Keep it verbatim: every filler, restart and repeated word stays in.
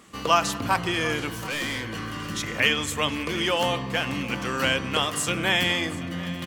Last packet of fame. She hails from New York and the dreadnought's her name.